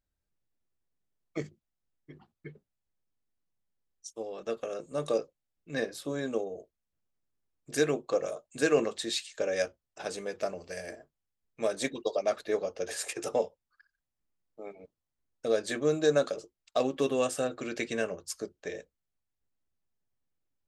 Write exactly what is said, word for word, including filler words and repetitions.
そう、だから、なんかね、そういうのをゼロから、ゼロの知識からや始めたので、まあ事故とかなくてよかったですけど、うん。だから自分でなんかアウトドアサークル的なのを作って、